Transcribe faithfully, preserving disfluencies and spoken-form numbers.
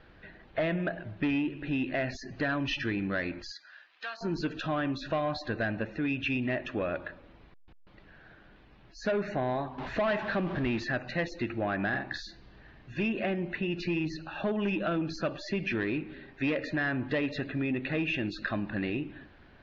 M B P S downstream rates, dozens of times faster than the three G network. So far, five companies have tested WiMAX. V N P T's wholly owned subsidiary, Vietnam Data Communications Company,